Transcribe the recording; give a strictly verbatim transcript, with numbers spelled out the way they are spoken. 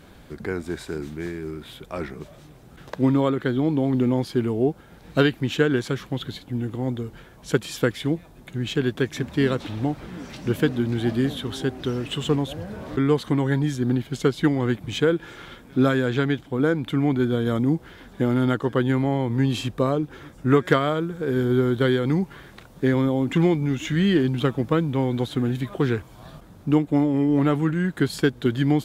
Le quinze décembre euh, à Jeux. On aura l'occasion donc de lancer l'Euro avec Michel, et ça je pense que c'est une grande satisfaction que Michel ait accepté rapidement le fait de nous aider sur, cette, sur ce lancement. Lorsqu'on organise des manifestations avec Michel, là il n'y a jamais de problème, tout le monde est derrière nous et on a un accompagnement municipal, local euh, derrière nous et on, on, tout le monde nous suit et nous accompagne dans, dans ce magnifique projet. Donc on, on a voulu que cette dimension